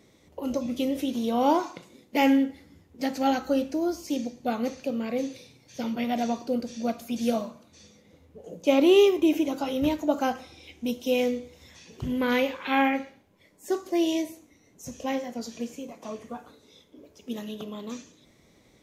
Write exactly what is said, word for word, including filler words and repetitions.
untuk bikin video. Dan jadwal aku itu sibuk banget kemarin sampai gak ada waktu untuk buat video. Jadi di video kali ini aku bakal bikin my art supplies, supplies atau supplies sih, gak tahu juga bilangnya gimana.